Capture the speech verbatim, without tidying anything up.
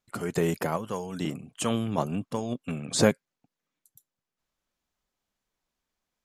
佢哋搞到連中文都唔識